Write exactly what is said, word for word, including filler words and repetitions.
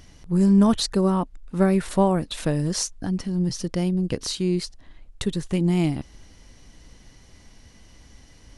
We'll not go up very far at first until Mister Damon gets used to the thin air.